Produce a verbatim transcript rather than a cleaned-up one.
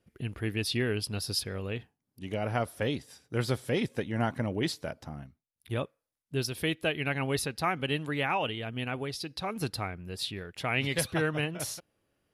in previous years necessarily. You got to have faith. There's a faith that you're not going to waste that time. Yep. There's a faith that you're not going to waste that time. But in reality, I mean, I wasted tons of time this year trying experiments,